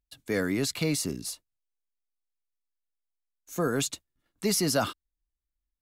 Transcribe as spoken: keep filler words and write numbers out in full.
various cases. First, this is a